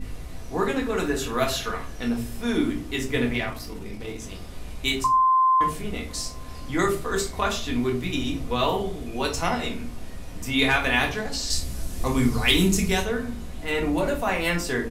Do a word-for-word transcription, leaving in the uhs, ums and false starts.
We're gonna go to this restaurant, and the food is gonna be absolutely amazing. It's in Phoenix. Your first question would be, well, what time? Do you have an address? Are we riding together? And what if I answered,